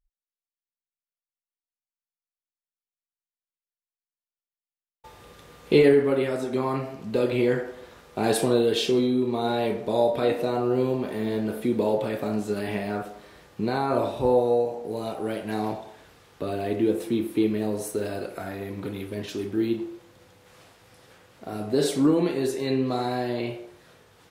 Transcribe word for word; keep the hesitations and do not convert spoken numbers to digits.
Hey everybody, how's it going? Doug here. I just wanted to show you my ball python room and a few ball pythons that I have. Not a whole lot right now, but I do have three females that I am going to eventually breed. Uh, this room is in my